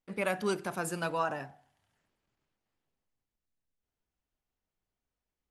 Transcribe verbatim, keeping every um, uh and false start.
temperatura que tá fazendo agora?